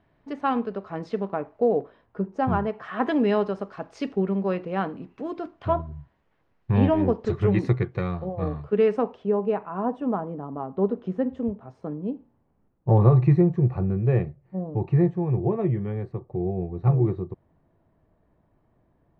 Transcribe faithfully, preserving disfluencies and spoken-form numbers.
사람들도 관심을 갖고 극장 안에 가득 메워져서 같이 보는 거에 대한 이 뿌듯함? 어, 이런 어, 것도 그게 좀, 있었겠다. 어, 어. 그래서 기억에 아주 많이 남아. 너도 기생충 봤었니? 어, 나도 기생충 봤는데, 어, 뭐 기생충은 워낙 유명했었고, 그래서 어. 한국에서도